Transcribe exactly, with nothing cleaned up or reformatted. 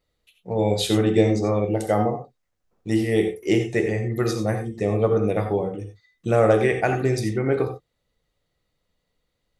o Shurikens o la cama, dije, este es mi personaje y tengo que aprender a jugarle. La verdad que al principio me costó.